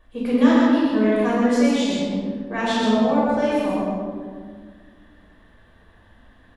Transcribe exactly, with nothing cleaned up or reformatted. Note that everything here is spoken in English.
He could not meet her in conversation, rational or playful.